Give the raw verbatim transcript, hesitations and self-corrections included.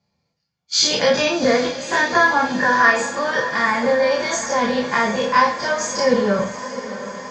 She attended Santa Monica High School and later studied at the Actors Studio.